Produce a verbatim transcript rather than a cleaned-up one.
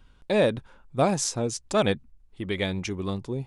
Ed thus has done it, he began jubilantly.